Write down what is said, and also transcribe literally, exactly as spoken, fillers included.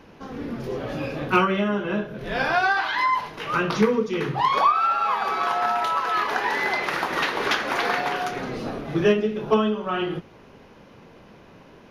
Ariana. Yeah. And Georgie. We then did the final round.